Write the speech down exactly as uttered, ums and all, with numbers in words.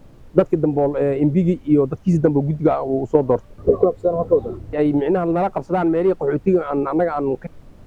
dadka dambe imbigi iyo dadkiisa dambe guddiga uu soo doorto ay micnaha nala qabsadaan meelii qaxootiga annaga aan